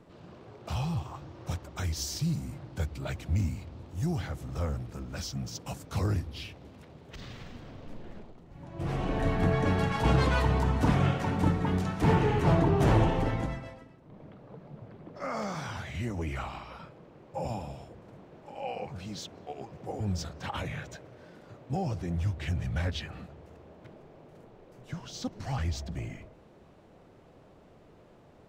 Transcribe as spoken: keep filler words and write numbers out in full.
Ah, but I see that, like me, you have learned the lessons of courage. Ah, here we are. Oh, oh, these old bones are tired. More than you can imagine. You surprised me.